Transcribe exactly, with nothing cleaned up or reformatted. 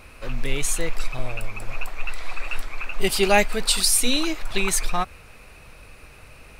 A basic home. If you like what you see, please comment.